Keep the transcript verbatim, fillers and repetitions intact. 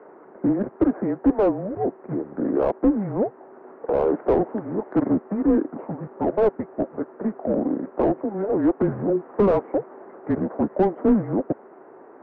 ¿Es presidente Maduro quien le ha pedido a Estados Unidos que retire su diplomático? Me explico, Estados Unidos había pedido un plazo que le fue concedido